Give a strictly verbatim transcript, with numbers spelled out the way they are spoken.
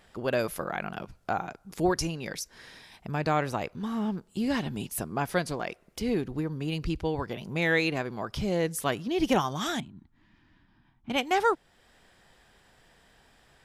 widow for, I don't know, uh, fourteen years. And my daughter's like, Mom, you got to meet some. My friends are like, dude, we're meeting people. We're getting married, having more kids. Like, you need to get online. And it never